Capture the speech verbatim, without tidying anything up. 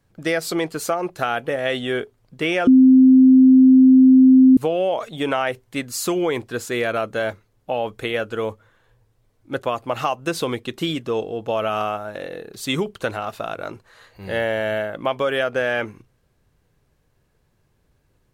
Det som är intressant här, det är ju dels var United så intresserade av Pedro med att man hade så mycket tid att bara eh, sy ihop den här affären. Mm. Eh, man började